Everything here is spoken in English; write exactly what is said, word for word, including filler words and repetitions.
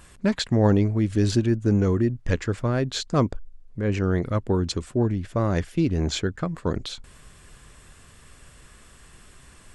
Next morning we visited the noted petrified stump, measuring upwards of forty-five feet in circumference.